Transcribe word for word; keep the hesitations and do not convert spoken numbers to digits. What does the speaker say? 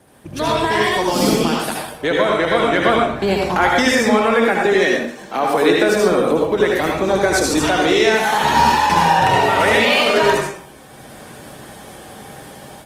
Viejo, viejo, viejo, viejo. Aquí Simón no le canté bien. Afuerita se me notó, pues le canto una cancioncita mía.